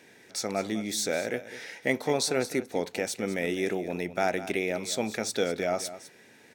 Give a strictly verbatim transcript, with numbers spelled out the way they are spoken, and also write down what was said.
Analyser. En konservativ podcast med mig, Ronny Berggren, som kan stödjas